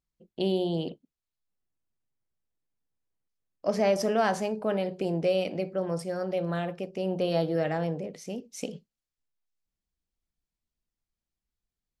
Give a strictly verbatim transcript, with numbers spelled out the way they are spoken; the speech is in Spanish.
y, o sea, eso lo hacen con el fin de, de promoción, de marketing, de ayudar a vender, ¿sí? Sí.